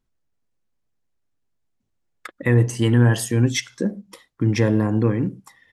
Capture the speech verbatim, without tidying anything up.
Evet, yeni versiyonu çıktı. Güncellendi oyun.